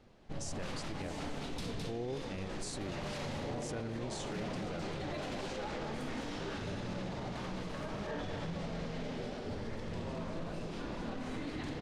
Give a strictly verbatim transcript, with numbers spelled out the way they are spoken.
Steps together. Pull and soothe. Suddenly straighten up.